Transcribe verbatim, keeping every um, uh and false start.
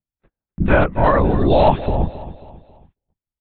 that are lawful.